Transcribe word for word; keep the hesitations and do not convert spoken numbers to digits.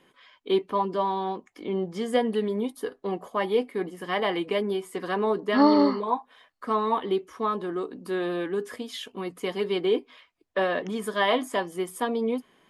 Et pendant une dizaine de minutes, on croyait que l'Israël allait gagner. C'est vraiment au dernier moment, quand les points de l'Au de l'Autriche ont été révélés, heu, l'Israël, ça faisait cinq minutes